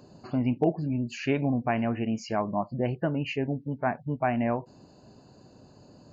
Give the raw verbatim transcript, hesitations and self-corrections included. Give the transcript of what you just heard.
em poucos minutos chegam no painel gerencial do nosso D R, também chegam com um painel